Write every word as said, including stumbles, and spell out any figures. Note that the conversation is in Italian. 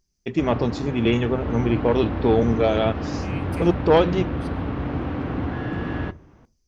Metti mattoncini di legno, non mi ricordo il Tonga. Sì, che Quando togli